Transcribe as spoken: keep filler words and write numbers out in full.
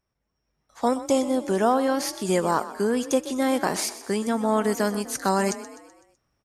フォンテーヌ・ブロー様式では、偶意的な絵が漆喰のモールドに使われている。